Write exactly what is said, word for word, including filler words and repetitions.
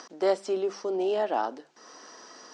desillusionerad,